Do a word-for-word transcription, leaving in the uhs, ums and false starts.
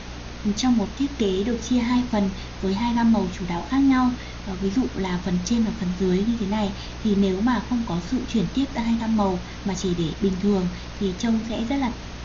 Trong một thiết kế được chia hai phần với hai gam màu chủ đạo khác nhau, ví dụ là phần trên và phần dưới như thế này, thì nếu mà không có sự chuyển tiếp giữa hai gam màu mà chỉ để bình thường thì trông sẽ rất là